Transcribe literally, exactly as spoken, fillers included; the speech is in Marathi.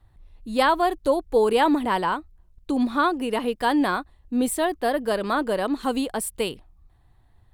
यावर तो पोऱ्या म्हणाला, तुम्हा गिऱ्हाईकांना मिसळ तर गरमागरम हवी असते.